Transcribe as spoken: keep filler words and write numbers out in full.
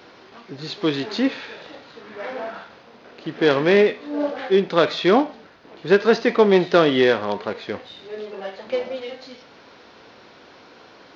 dispositif qui permet une traction. Vous êtes resté combien de temps hier en traction? quatre minutes.